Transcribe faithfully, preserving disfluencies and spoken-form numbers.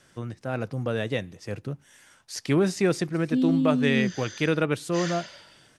donde estaba la tumba de Allende, ¿cierto? Que hubiese sido simplemente tumbas de Sí. cualquier otra persona,